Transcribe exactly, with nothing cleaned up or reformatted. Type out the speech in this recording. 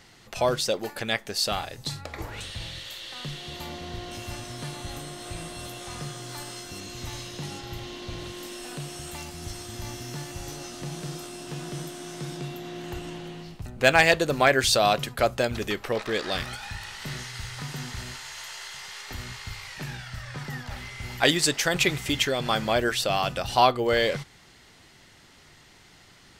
parts that will connect the sides. Then I head to the miter saw to cut them to the appropriate length. I use a trenching feature on my miter saw to hog away